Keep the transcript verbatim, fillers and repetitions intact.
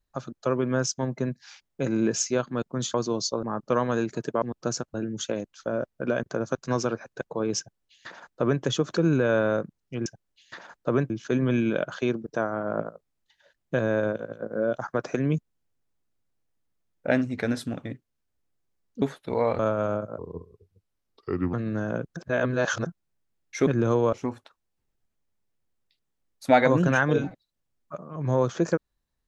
في اضطراب الماس ممكن السياق ما يكونش عاوز يوصل مع الدراما اللي الكاتب متسقة للمشاهد. فلا انت لفتت نظر الحتة كويسة. طب انت شفت ال ال- طب انت الفيلم الأخير بتاع آه، أحمد حلمي؟ انهي كان اسمه ايه؟ شفته اه. آه، تقريبا. كان تلاتة لا يخنق، شفته اللي هو شفته بس ما هو كان عجبنيش عامل. خالص. ما هو الفكرة